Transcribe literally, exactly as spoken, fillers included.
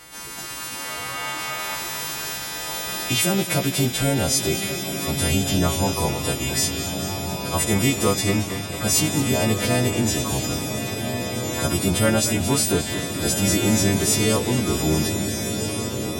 Ich war mit Kapitän Turner Street von Tahiti nach Hongkong unterwegs. Auf dem Weg dorthin passierten wir eine kleine Inselgruppe. Kapitän Turner Street wusste, dass diese Inseln bisher unbewohnt